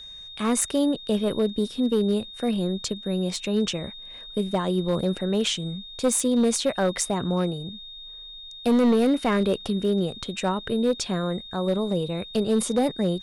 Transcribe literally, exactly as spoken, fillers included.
asking if it would be convenient for him to bring a stranger with valuable information to see Mister Oakes that morning. And the man found it convenient to drop into town a little later and incidentally